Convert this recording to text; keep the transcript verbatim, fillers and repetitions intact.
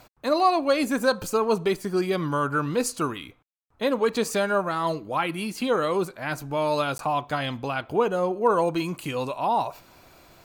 In a lot of ways, this episode was basically a murder mystery, in which it centered around why these heroes, as well as Hawkeye and Black Widow, were all being killed off.